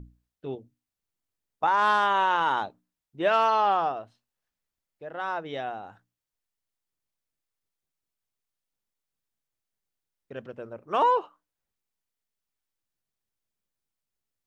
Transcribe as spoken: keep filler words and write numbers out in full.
Tú. ¡Fuck! ¡Dios! ¡Qué rabia! ¿Quiere pretender? ¡No!